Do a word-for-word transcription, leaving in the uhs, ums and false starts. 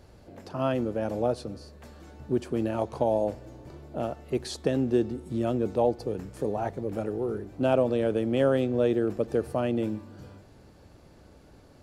time of adolescence, which we now call uh, extended young adulthood, for lack of a better word. Not only are they marrying later, but they're finding